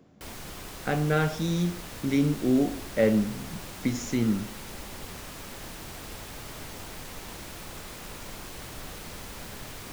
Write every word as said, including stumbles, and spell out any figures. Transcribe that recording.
Anahi Linwood and Vicie